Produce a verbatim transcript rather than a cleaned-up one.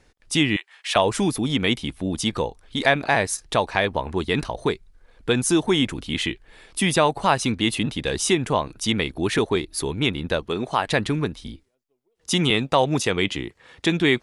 近日，少数族裔媒体服务机构 E M S 召开网络研讨会，本次会议主题是聚焦跨性别群体的现状及美国社会所面临的文化战争问题。今年到目前为止，针对